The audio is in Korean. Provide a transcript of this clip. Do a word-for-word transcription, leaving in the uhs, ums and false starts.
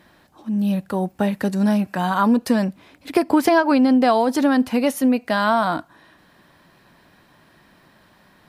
언니일까 오빠일까 누나일까 아무튼 이렇게 고생하고 있는데 어지르면 되겠습니까?